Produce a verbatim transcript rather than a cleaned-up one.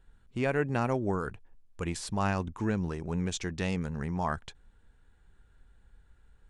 He uttered not a word, but he smiled grimly when Mister Damon remarked,